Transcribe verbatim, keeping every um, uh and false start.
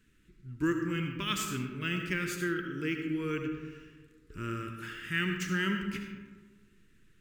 Brooklyn, Boston, Lancaster, Lakewood, uh, Hamtramck,